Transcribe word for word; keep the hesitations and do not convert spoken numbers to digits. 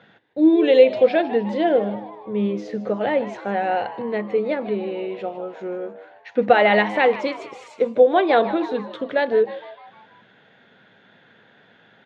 Ou l'électrochoc de te dire, heu: «Mais ce corps-là, il sera inatteignable et genre je je peux pas aller à la salle», tu sais? C c pour moi, il y a un peu ce truc-là de